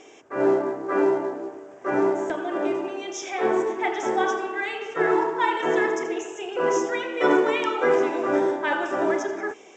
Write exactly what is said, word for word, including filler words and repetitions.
Someone give me a chance and just watch me break through. I deserve to be seen. The stream feels way overdue. I was born to perform.